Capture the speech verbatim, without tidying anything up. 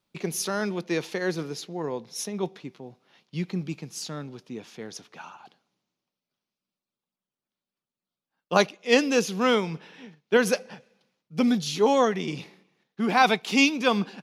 be concerned with the affairs of this world. Single people, you can be concerned with the affairs of God. Like in this room, there's a, the majority who have a kingdom